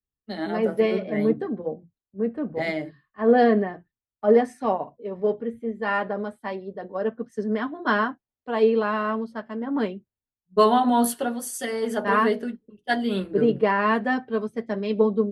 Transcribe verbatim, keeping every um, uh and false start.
Não, tá Mas tudo é é bem. muito bom, muito bom. É. Alana, olha só, eu vou precisar dar uma saída agora, porque eu preciso me arrumar para ir lá almoçar com a minha mãe. Bom almoço para vocês, Tá? aproveita o dia que tá lindo. Obrigada, para você também, bom domingo.